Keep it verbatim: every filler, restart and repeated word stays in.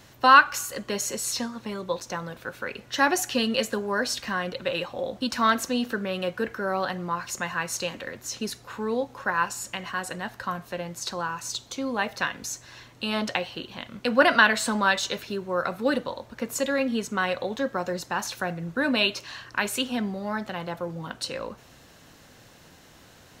Fox, this is still available to download for free. Travis King is the worst kind of a-hole. He taunts me for being a good girl and mocks my high standards. He's cruel, crass, and has enough confidence to last two lifetimes. And I hate him. It wouldn't matter so much if he were avoidable, but considering he's my older brother's best friend and roommate, I see him more than I'd ever want to.